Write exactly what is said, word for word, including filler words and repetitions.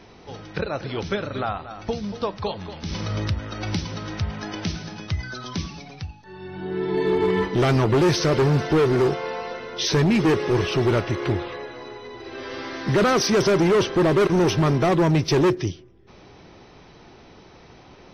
radio perla punto com. La nobleza de un pueblo se mide por su gratitud. Gracias a Dios por habernos mandado a Micheletti,